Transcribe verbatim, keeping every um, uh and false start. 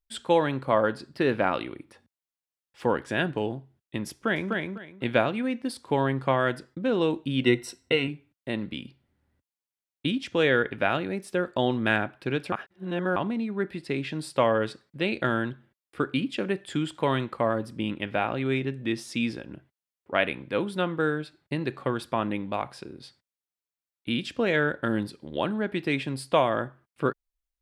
scoring cards to evaluate. For example, in Spring, evaluate the scoring cards below edicts A and B. Each player evaluates their own map to determine how many reputation stars they earn for each of the two scoring cards being evaluated this season, writing those numbers in the corresponding boxes. Each player earns one reputation star for